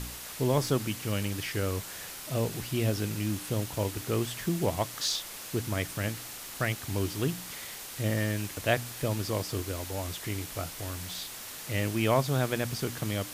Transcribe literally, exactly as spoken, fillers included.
will also be joining the show. Uh, he has a new film called The Ghost Who Walks with my friend Frank Mosley, and that film is also available on streaming platforms. And we also have an episode coming up